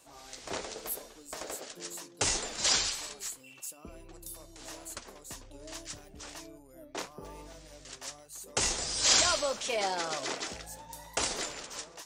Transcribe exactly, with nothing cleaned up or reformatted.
fuck was I supposed to go? Lost in time, what the fuck was I supposed to do? And I knew you were mine, I never lost so. Double kill!